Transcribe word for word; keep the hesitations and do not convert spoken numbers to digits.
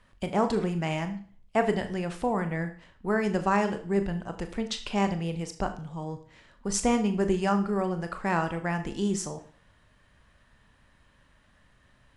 An elderly man, evidently a foreigner, wearing the violet ribbon of the French Academy in his buttonhole, was standing with a young girl in the crowd around the easel.